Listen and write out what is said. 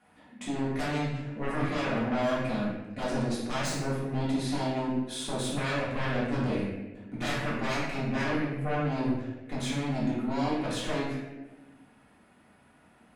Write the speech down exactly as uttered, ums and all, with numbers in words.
to coming over here in America, as it is possible for me to see you so smart a part of the day. Doctor Black can better inform you concerning the degree of strength